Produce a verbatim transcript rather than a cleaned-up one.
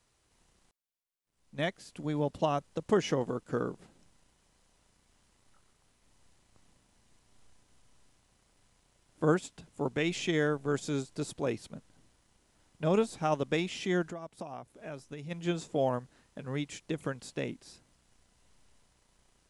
Next, we will plot the pushover curve. First, for base shear versus displacement. Notice how the base shear drops off as the hinges form and reach different states.